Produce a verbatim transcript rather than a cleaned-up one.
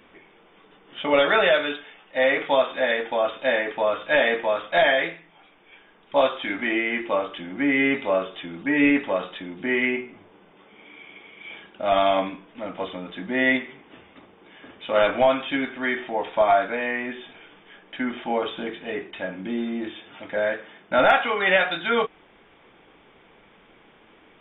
So what I really have is A plus A plus A plus A plus A plus two B plus two B plus two B plus two B, um, and plus another two B. So I have one, two, three, four, five A's, two, four, six, eight, ten B's. Okay. Now that's what we'd have to do